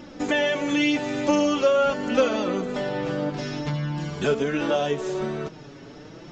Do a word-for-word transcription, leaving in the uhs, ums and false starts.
Family full of love, another life